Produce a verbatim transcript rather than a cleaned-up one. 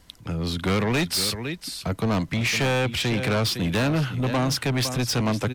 z Görlitz, ako nám píše, přeji krásný den do Banské Bystrice, mám tak